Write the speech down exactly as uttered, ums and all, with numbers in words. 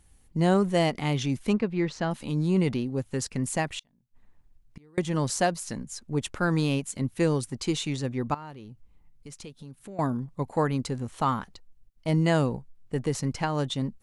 Know that as you think of yourself in unity with this conception, the original substance which permeates and fills the tissues of your body is taking form according to the thought. And know that this intelligent